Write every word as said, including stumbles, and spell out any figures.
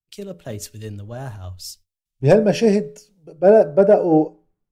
particular place within the warehouse. بهالمشاهد بدأوا